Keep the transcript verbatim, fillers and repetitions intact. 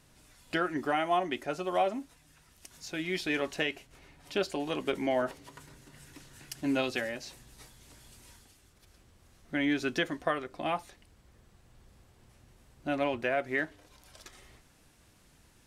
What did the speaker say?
dirt and grime on them because of the rosin. So usually it'll take just a little bit more in those areas. We're going to use a different part of the cloth. A little dab here.